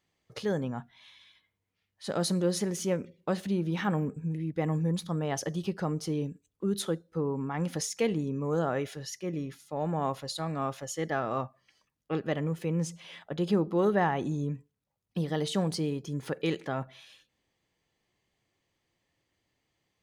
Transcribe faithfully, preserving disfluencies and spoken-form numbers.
beklædninger. Så, og som du også selv siger, også fordi vi har nogle, vi bærer nogle mønstre med os, og de kan komme til udtryk på mange forskellige måder, og i forskellige former og faconer og facetter, og alt hvad der nu findes. Og det kan jo både være i, i relation til dine forældre,